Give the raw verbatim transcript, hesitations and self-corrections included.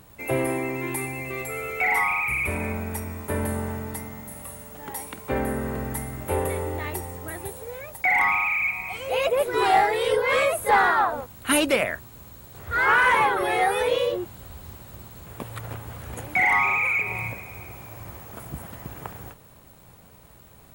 Hi there. Hi, Willie.